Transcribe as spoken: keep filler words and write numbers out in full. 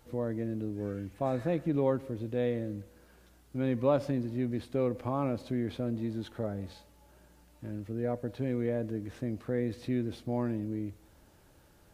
before I get into the Word. Father, thank you, Lord, for today and the many blessings that you've bestowed upon us through your Son, Jesus Christ. And for the opportunity we had to sing praise to you this morning. We